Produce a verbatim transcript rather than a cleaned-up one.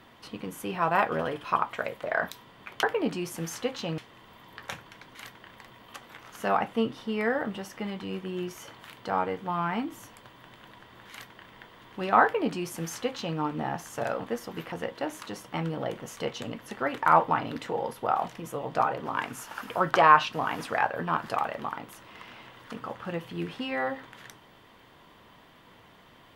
So you can see how that really popped right there. We're going to do some stitching. So I think here I'm just going to do these dotted lines. We are going to do some stitching on this, so this will, because it does just emulate the stitching. It's a great outlining tool as well, these little dotted lines, or dashed lines rather, not dotted lines. I think I'll put a few here.